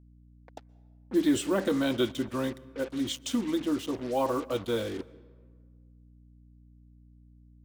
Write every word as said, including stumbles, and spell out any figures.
It is recommended to drink at least two liters of water a day.